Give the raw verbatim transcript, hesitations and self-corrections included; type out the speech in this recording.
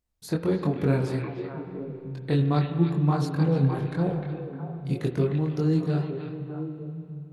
Usted puede comprarse el MacBook más caro del mercado y que todo el mundo diga,